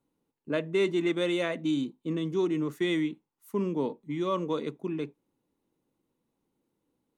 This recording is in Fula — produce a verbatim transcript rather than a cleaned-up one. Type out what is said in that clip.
laddeji Liberia ɗi ina jooɗi no feewi fungo yongo e kulle